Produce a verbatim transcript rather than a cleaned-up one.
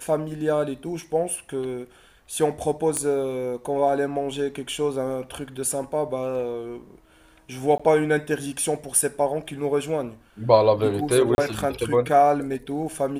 familial et tout, je pense que si on propose euh, qu'on va aller manger quelque chose, un truc de sympa, bah, euh, je vois pas une interdiction pour ses parents qui nous rejoignent. Bah, la Du coup, vérité, ça oui, doit c'est être une un très truc bonne. calme et tout, familial.